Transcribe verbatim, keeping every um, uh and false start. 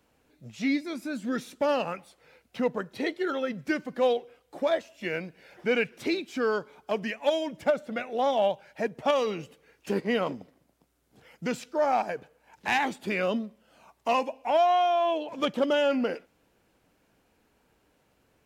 Jesus' response to a particularly difficult question that a teacher of the Old Testament law had posed to him. The scribe asked him, of all the commandments,